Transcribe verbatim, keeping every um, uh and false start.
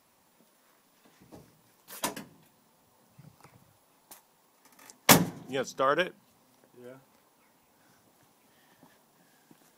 You gonna start it? Yeah.